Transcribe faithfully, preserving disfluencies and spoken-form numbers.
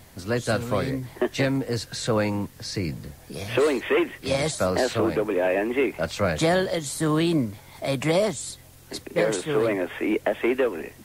It's like that for you. Jim is sowing seed. Yes. Sowing seed? Yes. S O W I N G. That's right. Jill is sewing a dress. You're sowing a seed.